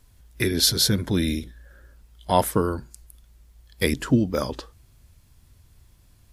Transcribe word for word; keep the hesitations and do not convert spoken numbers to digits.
It is to simply offer a tool belt